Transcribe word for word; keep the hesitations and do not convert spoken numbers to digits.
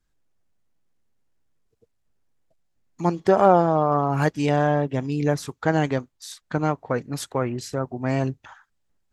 منطقة هادية جميلة، سكانها جم... سكانها كويس، ناس كويسة جمال.